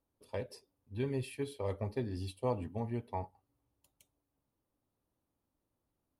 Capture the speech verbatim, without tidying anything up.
retraite, deux messieurs se racontaient des histoires du bon vieux temps.